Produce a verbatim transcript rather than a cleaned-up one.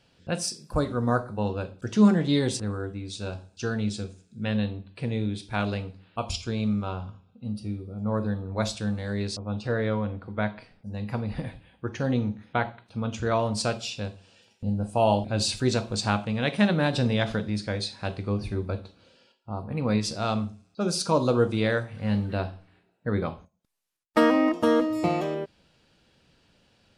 That's quite remarkable that for two hundred years there were these uh, journeys of men in canoes paddling upstream uh, into uh, northern and western areas of Ontario and Quebec, and then coming, returning back to Montreal and such uh, in the fall as freeze-up was happening. And I can't imagine the effort these guys had to go through. But um, anyways, um, so this is called La Rivière, and uh, here we go.